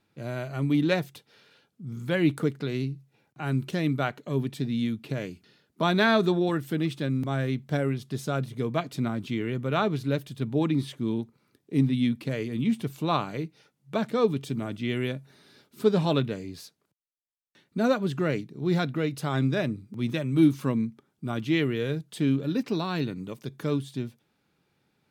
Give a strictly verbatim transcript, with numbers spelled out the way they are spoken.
Uh, and we left very quickly and came back over to the U K. By now, the war had finished and my parents decided to go back to Nigeria, but I was left at a boarding school in the U K and used to fly back over to Nigeria for the holidays. Now, that was great. We had great time then. We then moved from Nigeria to a little island off the coast of